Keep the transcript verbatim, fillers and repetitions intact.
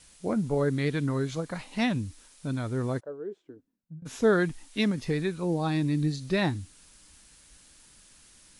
One boy made a noise like a hen, another like a rooster, and the third imitated a lion in his den.